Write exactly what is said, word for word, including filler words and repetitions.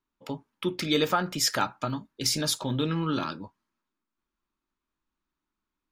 Dopo tutti gli elefanti scappano e si nascondono in un lago.